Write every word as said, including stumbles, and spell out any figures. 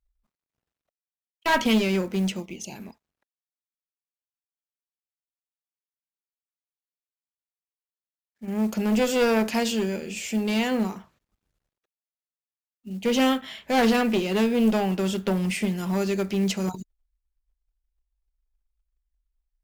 夏天也有冰球比赛吗？嗯，可能就是开始训练了。嗯，就像有点像别的运动都是冬训，然后这个冰球的话